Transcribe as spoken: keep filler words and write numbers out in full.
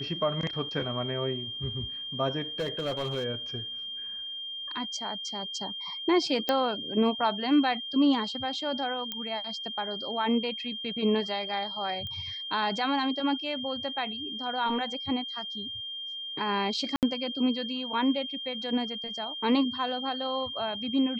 বেশি পারমিট হচ্ছে না, মানে ওই বাজেটটা একটা ব্যাপার হয়ে যাচ্ছে। আচ্ছা আচ্ছা আচ্ছা, না সে তো নো প্রবলেম, বাট তুমি আশেপাশেও ধরো ঘুরে আসতে পারো, ওয়ান ডে ট্রিপ বিভিন্ন জায়গায় হয়। আহ যেমন আমি তোমাকে বলতে পারি, ধরো আমরা যেখানে থাকি আহ সেখান থেকে তুমি যদি ওয়ান ডে ট্রিপের জন্য যেতে চাও, অনেক ভালো ভালো আহ, বিভিন্ন